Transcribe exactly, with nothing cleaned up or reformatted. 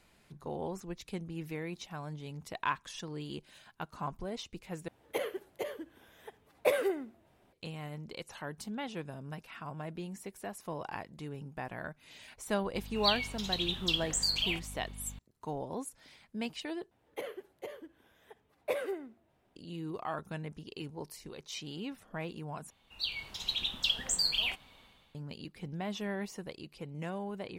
goals, which can be very challenging to actually accomplish because they're and it's hard to measure them. Like, how am I being successful at doing better? So if you are somebody who likes to set goals, make sure that you are going to be able to achieve, right? You want something that you can measure so that you can know that you're